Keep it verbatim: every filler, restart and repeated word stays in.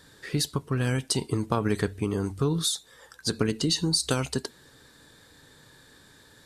His popularity in public opinion polls, the politician started